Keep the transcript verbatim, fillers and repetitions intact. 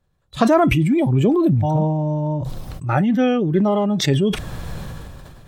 차지하는 비중이 어느 정도 됩니까? 어, 많이들 우리나라는 제조